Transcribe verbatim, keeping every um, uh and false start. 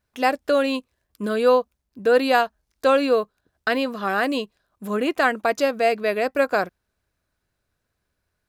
म्हटल्यार तळीं, न्हंयो, दर्या, तळयो आनी व्हाळांनी व्हडीं ताणपाचे वेगवेगळे प्रकार.